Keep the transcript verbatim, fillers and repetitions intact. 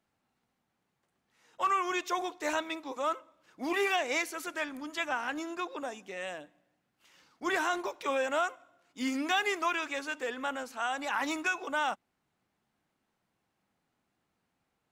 오늘 우리 조국 대한민국은 우리가 애써서 될 문제가 아닌 거구나. 이게 우리 한국교회는 인간이 노력해서 될 만한 사안이 아닌 거구나.